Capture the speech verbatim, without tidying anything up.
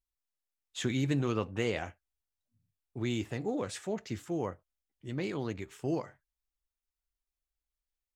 So even though they're there, we think, oh, it's forty-four. You might only get four.